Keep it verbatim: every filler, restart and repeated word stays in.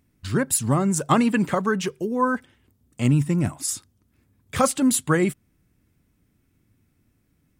drips, runs, uneven coverage, or anything else. Custom Spray